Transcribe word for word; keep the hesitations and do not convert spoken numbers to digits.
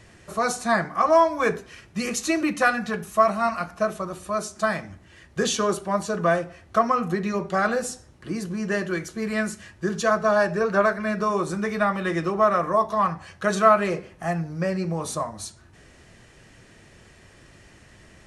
First time, along with the extremely talented Farhan Akhtar for the first time. This show is sponsored by Kamal Video Palace. Please be there to experience Dil Chahta Hai, Dil Dhadakne Do, Zindagi Na Milegi Dobara, Rock On, Kajrare, and many more songs.